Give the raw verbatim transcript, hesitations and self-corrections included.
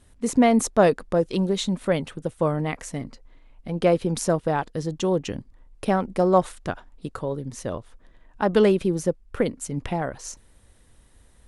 This man spoke both English and French with a foreign accent, and gave himself out as a Georgian. Count Galofta, he called himself. I believe he was a prince in Paris.